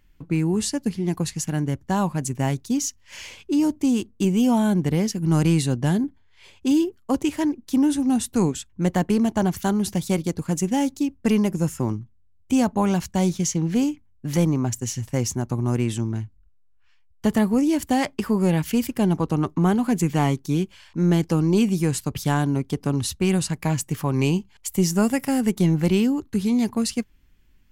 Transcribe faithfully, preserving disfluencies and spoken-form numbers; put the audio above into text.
ποιούσε το χίλια εννιακόσια σαράντα επτά ο Χατζηδάκης, ή ότι οι δύο άντρες γνωρίζονταν, ή ότι είχαν κοινούς γνωστούς, με τα ποίηματα να φτάνουν στα χέρια του Χατζηδάκη πριν εκδοθούν. Τι από όλα αυτά είχε συμβεί, δεν είμαστε σε θέση να το γνωρίζουμε. Τα τραγούδια αυτά ηχογραφήθηκαν από τον Μάνο Χατζηδάκη με τον ίδιο στο πιάνο και τον Σπύρο Σακά στη φωνή στις δώδεκα Δεκεμβρίου του χίλια εννιακόσια